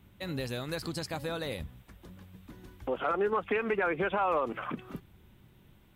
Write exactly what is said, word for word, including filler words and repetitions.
¿Desde dónde escuchas Café Olé? Pues ahora mismo estoy en Villaviciosa, Odón.